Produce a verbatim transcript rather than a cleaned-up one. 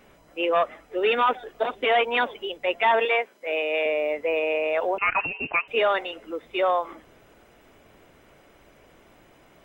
Digo, tuvimos doce años impecables de, de una educación, inclusión,